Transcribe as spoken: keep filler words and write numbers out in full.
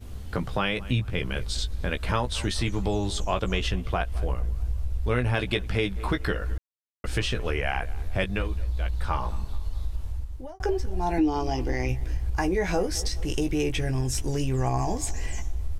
compliant e-payments, and accounts receivables automation platform. Learn how to get paid quicker, efficiently at headnote dot com. Welcome to the Modern Law Library. I'm your host, the A B A Journal's Lee Rawls,